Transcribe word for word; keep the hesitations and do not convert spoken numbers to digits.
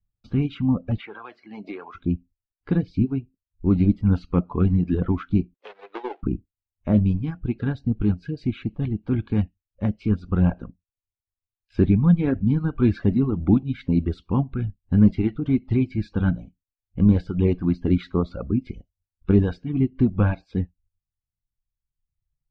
по-настоящему очаровательной девушкой, красивой, удивительно спокойной для Рушки и не глупой, а меня прекрасной принцессой считали только отец с братом. Церемония обмена происходила буднично и без помпы на территории третьей стороны. Место для этого исторического события предоставили тыбарцы.